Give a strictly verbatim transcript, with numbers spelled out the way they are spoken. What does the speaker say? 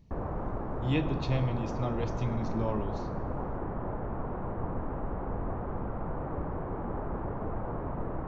Yet the chairman is not resting on his laurels.